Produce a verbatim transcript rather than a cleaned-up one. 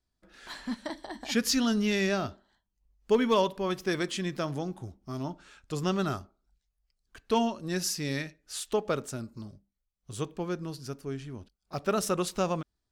Všetci, len nie ja. To by bola odpoveď tej väčšiny tam vonku. Áno? To znamená, kto nesie sto percent zodpovednosť za tvoj život. A teraz sa dostávame